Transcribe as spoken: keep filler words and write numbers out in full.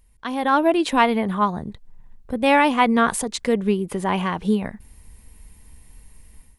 I had already tried it in Holland, but there I had not such good reeds as I have here.